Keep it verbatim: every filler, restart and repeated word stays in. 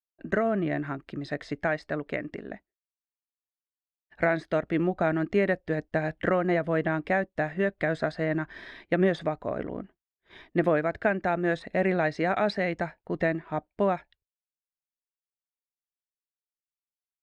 droonien hankkimiseksi taistelukentille. Ransdorpin mukaan on tiedetty, että drooneja voidaan käyttää hyökkäysaseena ja myös vakoiluun. Ne voivat kantaa myös erilaisia aseita, kuten happoa